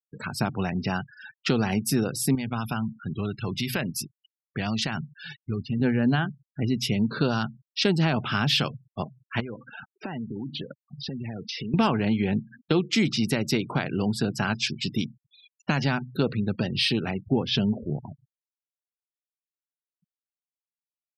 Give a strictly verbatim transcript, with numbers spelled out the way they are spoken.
卡萨布兰加就来自了四面八方很多的投机分子，比方像有钱的人啊，还是掮客啊，甚至还有扒手哦，还有贩毒者，甚至还有情报人员，都聚集在这一块龙蛇杂处之地，大家各凭着本事来过生活。